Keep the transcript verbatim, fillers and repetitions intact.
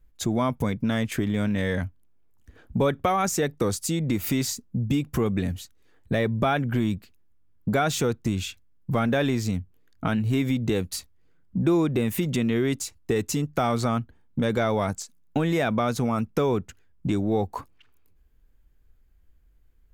to one point nine trillion naira. But power sector still dey face big problems like bad grid, gas shortage, vandalism and heavy debt. Though dem fit generate thirteen thousand megawatts, only about one third dey work.